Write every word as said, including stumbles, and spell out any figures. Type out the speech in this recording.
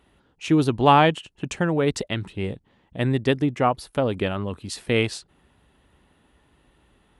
She was obliged to turn away to empty it, and the deadly drops fell again on Loki's face.